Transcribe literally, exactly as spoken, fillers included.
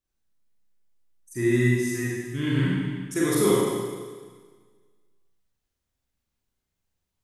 Sei, sei. Uhum. Você gostou?